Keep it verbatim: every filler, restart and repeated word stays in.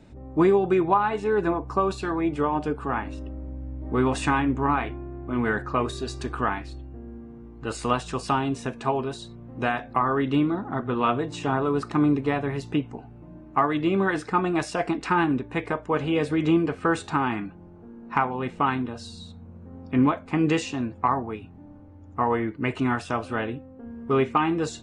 We will be wiser the closer we draw to Christ. We will shine bright when we are closest to Christ. The celestial signs have told us that our Redeemer, our beloved Shiloh, is coming to gather his people. Our Redeemer is coming a second time to pick up what he has redeemed the first time. How will he find us? In what condition are we? Are we making ourselves ready? Will he find us